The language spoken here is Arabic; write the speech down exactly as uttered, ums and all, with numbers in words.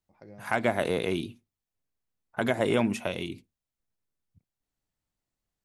حاجة حاجة حقيقية. حاجة حقيقية ومش حقيقية.